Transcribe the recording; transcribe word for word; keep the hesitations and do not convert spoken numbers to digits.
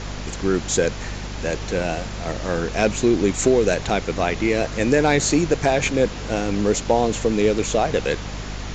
with groups that that uh, are, are absolutely for that type of idea, and then I see the passionate um, response from the other side of it.